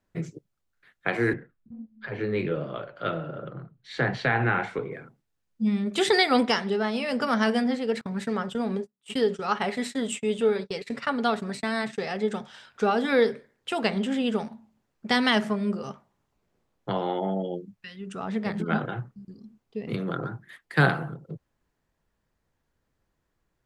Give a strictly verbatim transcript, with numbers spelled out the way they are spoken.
还是还是那个呃山山呐、水呀、嗯，就是那种感觉吧，因为哥本哈根它是一个城市嘛，就是我们去的主要还是市区，就是也是看不到什么山啊、水啊这种，主要就是就感觉就是一种丹麦风格，哦，对，就主要是感受到，明白了，嗯，对。明白了。看